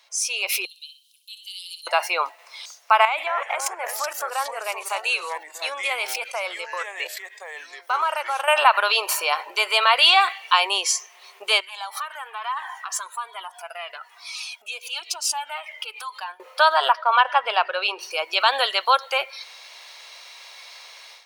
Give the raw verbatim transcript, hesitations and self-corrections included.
Sigue firme. Votación. Para ello es un esfuerzo grande organizativo y un día de fiesta del deporte. Vamos a recorrer la provincia, desde María a Enís, desde Laujar de Andarás a San Juan de los Terreros. dieciocho sedes que tocan todas las comarcas de la provincia, llevando el deporte